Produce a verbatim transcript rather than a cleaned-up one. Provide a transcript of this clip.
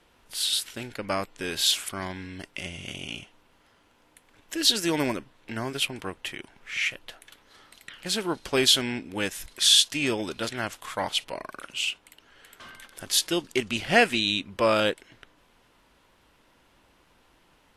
let's think about this from a... This is the only one that... No, this one broke too. Shit. I guess I'd replace them with steel that doesn't have crossbars. That's still... It'd be heavy, but...